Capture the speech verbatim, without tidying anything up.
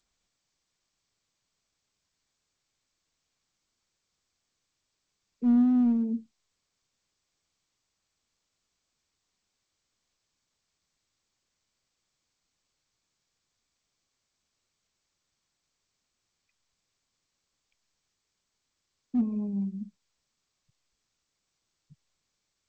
Ừm. Ừm.